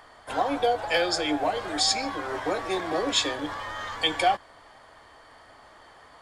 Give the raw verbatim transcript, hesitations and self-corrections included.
Lined up as a wide receiver, went in motion and got